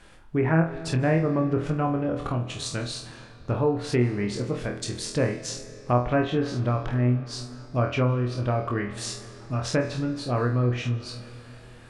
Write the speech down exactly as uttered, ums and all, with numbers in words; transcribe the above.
We have to name among the phenomena of consciousness the whole series of affective states, our pleasures and our pains, our joys and our griefs, our sentiments, our emotions,